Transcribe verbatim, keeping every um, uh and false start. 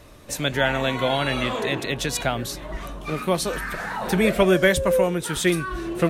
Some adrenaline going, and you, it, it just comes. And of course, to me, probably the best performance we've seen from